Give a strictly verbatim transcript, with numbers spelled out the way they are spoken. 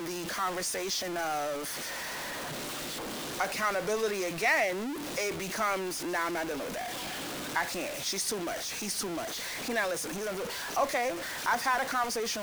the conversation of accountability again, it becomes, nah, I'm not dealing with that. I can't. She's too much. He's too much. He's not listening. He's not. Okay, I've had a conversation